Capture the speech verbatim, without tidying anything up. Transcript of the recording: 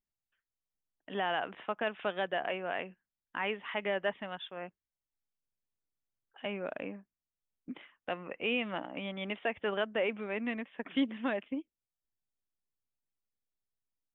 لا لا، بتفكر في غدا، ايوه ايوه. عايز حاجة دسمة شوية. ايوه ايوه. طب ايه، ما يعني نفسك تتغدى ايه بما ان نفسك فيه دلوقتي؟